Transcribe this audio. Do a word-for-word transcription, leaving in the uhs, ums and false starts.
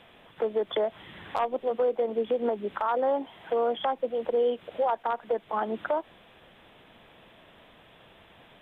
au avut nevoie de îngrijiri medicale, șase dintre ei cu atac de panică.